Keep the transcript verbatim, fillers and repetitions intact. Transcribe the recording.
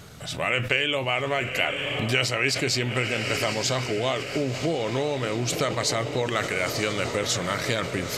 Pues vale, pelo, barba y cara. Ya sabéis que siempre que empezamos a jugar un juego nuevo me gusta pasar por la creación de personaje al principio.